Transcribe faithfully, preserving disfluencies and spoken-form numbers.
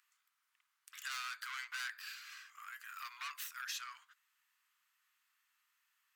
uh, going back like a month or so.